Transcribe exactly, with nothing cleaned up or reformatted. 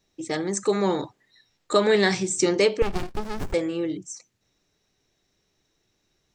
Utilizarme es como, como en la gestión de proyectos sostenibles.